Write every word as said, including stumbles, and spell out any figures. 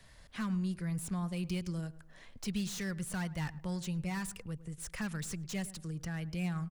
How meager and small they did look, to be sure, beside that bulging basket with its cover suggestively tied down.